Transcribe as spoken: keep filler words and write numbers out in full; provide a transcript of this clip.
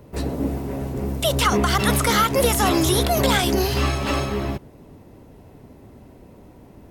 Die Taube hat uns geraten, wir sollen liegen bleiben.